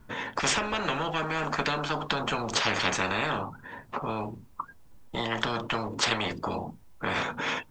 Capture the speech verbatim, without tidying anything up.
그 산만 넘어가면 그 다음서부터는 좀 잘 가잖아요. 그 일도 좀 재미있고.